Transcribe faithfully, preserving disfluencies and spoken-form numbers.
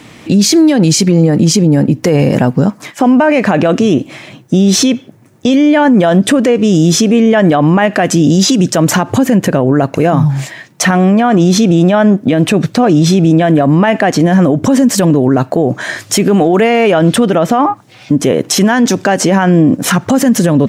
이십 년, 이십일 년, 이십이 년 이때라고요? 선박의 가격이 이십일 년 연초 대비 이십일 년 연말까지 이십이 점 사 퍼센트가 올랐고요. 어. 작년 이십이 년 연초부터 이십이 년 연말까지는 한 오 퍼센트 정도 올랐고 지금 올해 연초 들어서 이제 지난주까지 한 사 퍼센트 정도